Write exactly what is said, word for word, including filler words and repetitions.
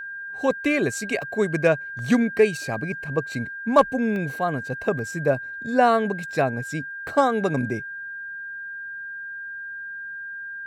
Hotel ꯑꯁꯤꯒꯤ ꯑꯀꯣꯏꯕꯗ ꯌꯨꯝ-ꯀꯩ ꯁꯥꯕꯒꯤ ꯊꯕꯛꯁꯤꯡ ꯃꯄꯨꯡ ꯐꯥꯅ ꯆꯠꯊꯕꯁꯤꯗ ꯂꯥꯡꯕꯒꯤ ꯆꯥꯡ ꯑꯁꯤ ꯈꯥꯡꯕ ꯉꯝꯗꯦ꯫